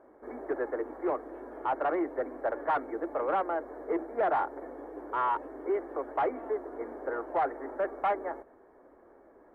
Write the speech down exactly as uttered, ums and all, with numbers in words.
Sitio de televisión, a través del intercambio de programas, enviará a estos países, entre los cuales está España,